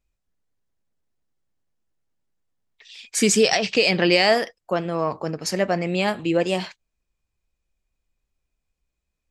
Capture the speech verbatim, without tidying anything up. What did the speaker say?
Sí, sí, es que en realidad cuando, cuando pasó la pandemia vi varias